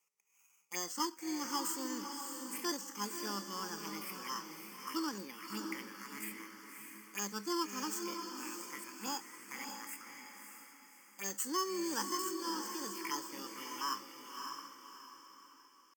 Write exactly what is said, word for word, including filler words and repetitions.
えー、最近の配信、ストレス解消法の話や好みの変化の話が、えー、とても楽しく聞かせていただきました。えー、ちなみに私のストレス解消法は